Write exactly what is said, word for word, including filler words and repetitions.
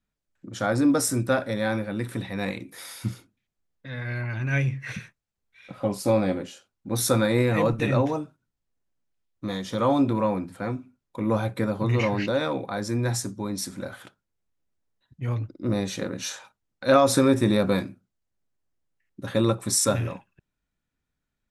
مش عايزين بس نتقل يعني، خليك في الحنين. آه عناية. خلصانة يا باشا. بص انا ايه هودي ابدأ انت. الاول. ماشي، راوند وراوند فاهم، كل واحد كده خد له ماشي قشطة. راوندايه وعايزين نحسب بوينتس في الاخر. يلا. ماشي يا باشا. ايه عاصمة اليابان؟ داخل لك في السهل آه اهو.